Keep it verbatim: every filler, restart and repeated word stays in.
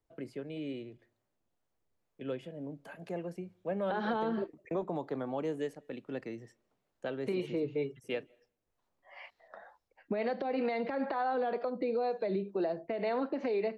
prisión y, y lo echan en un tanque, algo así. Bueno, tengo, tengo como que memorias de esa película que dices. Tal vez sí, sí, sí, sí. Es cierto. Bueno, Tori, me ha encantado hablar contigo de películas. Tenemos que seguir